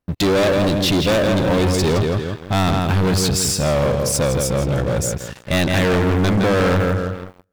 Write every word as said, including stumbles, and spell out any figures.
do it and achieve it, and you always do. Um, I was just so, so, so nervous. And I remember